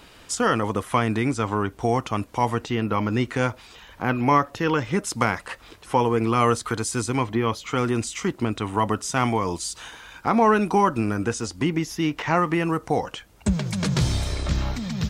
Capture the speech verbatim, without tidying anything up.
Concern over the findings of a report on poverty in Dominica, and Mark Taylor hits back following Lara's criticism of the Australians' treatment of Robert Samuels. I'm Oren Gordon, and this is B B C Caribbean Report.